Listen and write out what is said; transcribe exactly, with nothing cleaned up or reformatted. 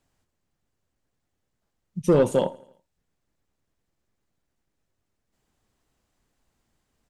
そうそ